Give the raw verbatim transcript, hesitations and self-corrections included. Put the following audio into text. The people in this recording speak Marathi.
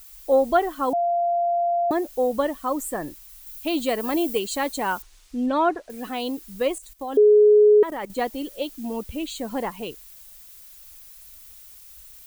ओबरहाउसन ओबरहाउसन हे जर्मनी देशाच्या नोर्डऱ्हाइन-वेस्टफॅलिन राज्यातील एक मोठे शहर आहे.